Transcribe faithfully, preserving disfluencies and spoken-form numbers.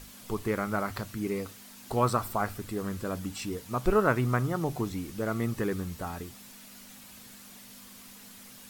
poter andare a capire cosa fa effettivamente la B C E, ma per ora rimaniamo così, veramente elementari.